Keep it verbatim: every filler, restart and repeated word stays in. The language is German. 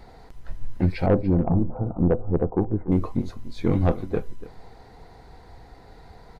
Entscheidenden Anteil an der pädagogischen Konzeption hatte der